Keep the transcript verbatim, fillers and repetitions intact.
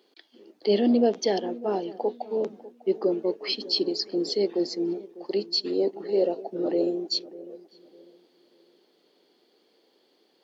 rero niba byarabaye koko bigomba gushyikirizwa inzego zimukuriye guhera ku murenge